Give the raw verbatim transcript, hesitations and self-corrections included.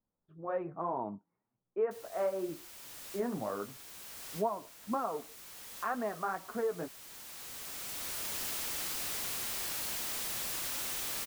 way home. If a N-word won't smoke, I'm at my crib and